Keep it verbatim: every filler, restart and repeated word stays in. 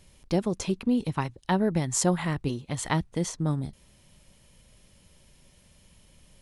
Devil take me if I've ever been so happy as at this moment.